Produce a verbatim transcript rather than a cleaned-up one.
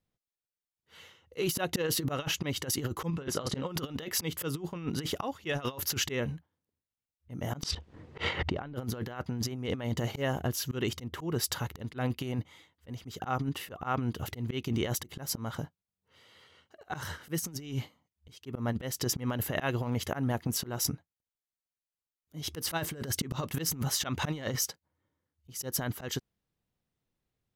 »Ich sagte, es überrascht mich, dass Ihre Kumpels aus den unteren Decks nicht versuchen, sich auch hier heraufzustehlen.« »Im Ernst? Die anderen Soldaten sehen mir immer hinterher, als würde ich den Todestrakt entlang gehen, wenn ich mich Abend für Abend auf den Weg in die erste Klasse mache. Ach, wissen Sie, ich gebe mein Bestes, mir meine Verärgerung nicht anmerken zu lassen. Ich bezweifle, dass die überhaupt wissen, was Champagner ist. Ich setze ein falsches